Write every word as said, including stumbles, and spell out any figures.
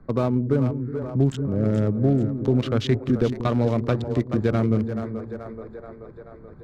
адамдын бул бул кылмышка шектүү деп кармалган тажикбек жарандын